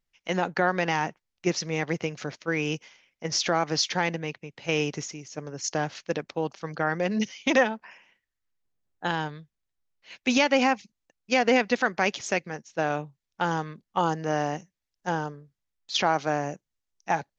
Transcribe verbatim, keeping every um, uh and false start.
And that Garmin app gives me everything for free. And Strava's trying to make me pay to see some of the stuff that it pulled from Garmin, you know. Um, but yeah, they have yeah, they have different bike segments though, um, on the um Strava app